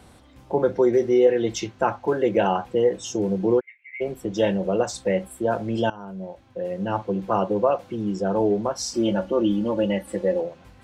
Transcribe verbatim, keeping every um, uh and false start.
Come puoi vedere, le città collegate sono Bologna, Firenze, Genova, La Spezia, Milano, eh, Napoli, Padova, Pisa, Roma, Siena, Torino, Venezia e Verona.